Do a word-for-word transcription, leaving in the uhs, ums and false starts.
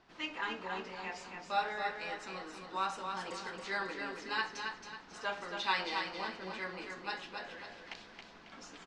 I think I'm going to have some butter and some of the blossom honey from Germany. It's not stuff from China. The one from Germany is much, much better.